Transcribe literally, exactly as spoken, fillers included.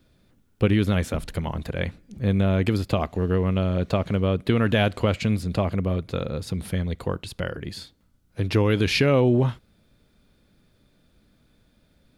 But he was nice enough to come on today and uh, give us a talk. We're going uh, talking about doing our dad questions and talking about uh, some family court disparities. Enjoy the show.